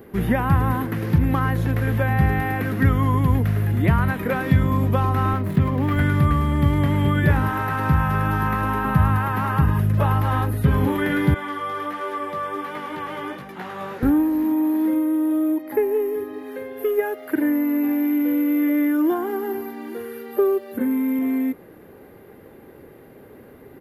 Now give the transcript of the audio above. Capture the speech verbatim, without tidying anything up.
Я майже тебе люблю, я на краю балансую, я балансую. Руки, як крила у при